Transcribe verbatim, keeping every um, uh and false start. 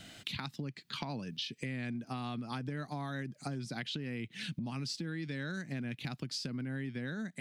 Catholic college, and um, uh, there are uh, there's actually a monastery there and a Catholic seminary there,